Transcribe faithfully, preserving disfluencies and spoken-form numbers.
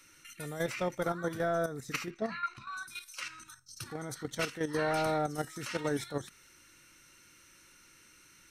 Bueno, ahí está operando ya el circuito. Pueden escuchar que ya no existe la distorsión.